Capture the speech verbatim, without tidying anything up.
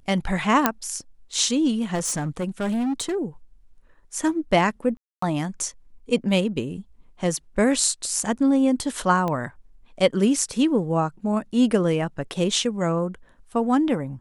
And perhaps she has something for him too. Some backward plant, it may be, has burst suddenly into flower. At least he will walk more eagerly up Acacia Road for wondering.